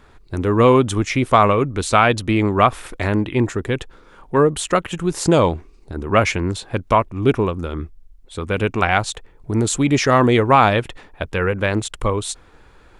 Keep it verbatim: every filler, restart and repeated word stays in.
and the roads which he followed, besides being rough and intricate, were obstructed with snow, and the Russians had thought little of them, so that at last, when the Swedish army arrived at their advanced posts,